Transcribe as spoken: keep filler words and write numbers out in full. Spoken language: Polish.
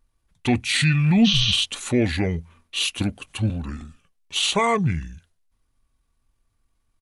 To ci ludzie stworzą struktury. Sami.